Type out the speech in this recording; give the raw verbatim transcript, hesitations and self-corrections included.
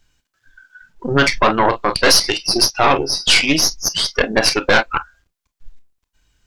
Unmittelbar nordnordwestlich des Tales schließt sich der Nesselberg an.